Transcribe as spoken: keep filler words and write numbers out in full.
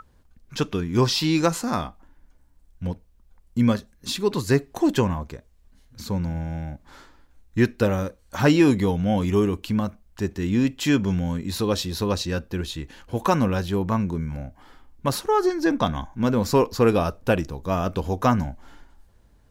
ちょっと吉井がさ、もう今仕事絶好調なわけ。その言ったら俳優業もいろいろ決まってて、 YouTube も忙しい忙しいやってるし、他のラジオ番組もまあそれは全然かな、まあでも そ, それがあったりとか、あと他の